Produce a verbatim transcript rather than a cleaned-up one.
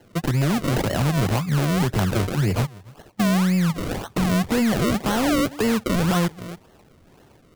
Tôi muốn chia sẻ với người đó, muốn được làm việc với người đó. Tôi nghĩ phải yêu từ đầu